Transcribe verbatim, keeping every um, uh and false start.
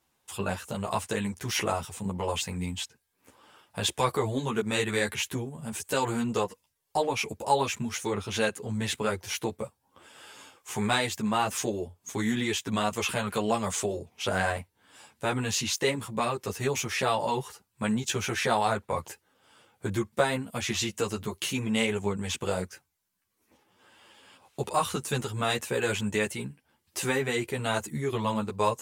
gelegd aan de afdeling toeslagen van de Belastingdienst. Hij sprak er honderden medewerkers toe en vertelde hun dat alles op alles moest worden gezet om misbruik te stoppen. Voor mij is de maat vol, voor jullie is de maat waarschijnlijk al langer vol, zei hij. We hebben een systeem gebouwd dat heel sociaal oogt, maar niet zo sociaal uitpakt. Het doet pijn als je ziet dat het door criminelen wordt misbruikt. Op achtentwintig mei tweeduizend dertien, twee weken na het urenlange debat,